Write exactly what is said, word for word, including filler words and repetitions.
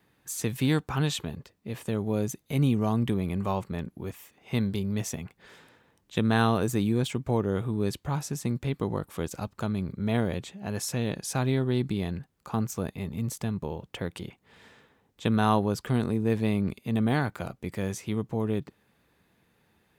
severe punishment if there was any wrongdoing involvement with him being missing. Jamal is a U S reporter who was processing paperwork for his upcoming marriage at a Saudi Arabian consulate in Istanbul, Turkey. Jamal was currently living in America because he reported